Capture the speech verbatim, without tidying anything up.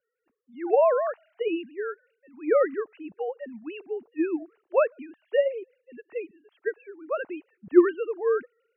You are our Savior, and we are your people, and we will do what you say in the pages of Scripture. We want to be doers of the word